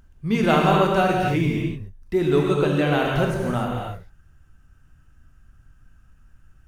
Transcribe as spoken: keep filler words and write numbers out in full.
मी रामावतार घेईन ते लोककल्याणार्थच होणार.